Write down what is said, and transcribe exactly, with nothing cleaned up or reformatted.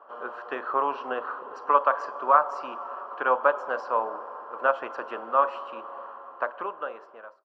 w tych różnych splotach sytuacji, które obecne są w naszej codzienności, tak trudno jest nieraz.